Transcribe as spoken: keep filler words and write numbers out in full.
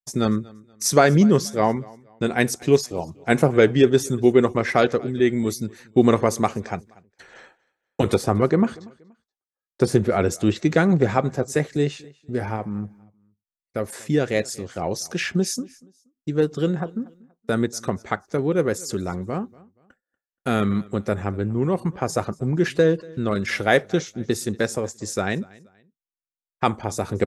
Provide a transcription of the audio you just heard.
'nem zwei Minus Raum 'nen eins Plus Raum. Einfach, weil wir wissen, wo wir noch mal Schalter umlegen müssen, wo man noch was machen kann. Und das haben wir gemacht. Das sind wir alles durchgegangen. Wir haben tatsächlich wir haben, glaube vier Rätsel rausgeschmissen, die wir drin hatten, damit's kompakter wurde, weil's zu lang war. Ähm, und dann haben wir nur noch 'n paar Sachen umgestellt, 'n neuen Schreibtisch, 'n bisschen besseres Design, haben 'n paar Sachen